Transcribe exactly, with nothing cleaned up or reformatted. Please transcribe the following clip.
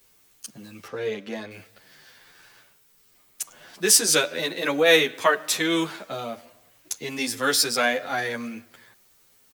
and then pray again. This is, a, in, in a way, part two. Uh, in these verses, I, I am